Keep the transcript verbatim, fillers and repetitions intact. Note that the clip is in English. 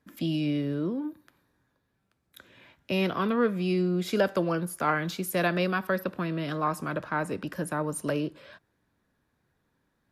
few. And on the review, she left a one star and she said, I made my first appointment and lost my deposit because I was late.